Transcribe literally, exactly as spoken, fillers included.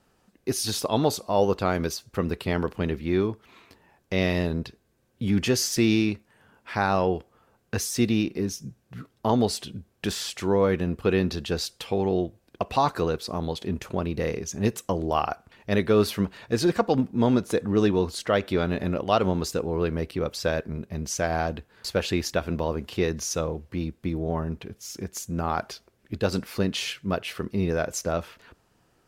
it's just almost all the time is from the camera point of view. And you just see how a city is almost destroyed and put into just total apocalypse almost in twenty days. And it's a lot. And it goes from, there's a couple moments that really will strike you, and, and a lot of moments that will really make you upset and, and sad, especially stuff involving kids. So be be warned. It's it's not, it doesn't flinch much from any of that stuff.